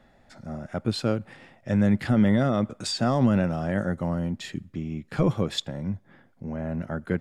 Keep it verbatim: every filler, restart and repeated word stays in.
uh, episode. And then coming up, Salman and I are going to be co-hosting when our good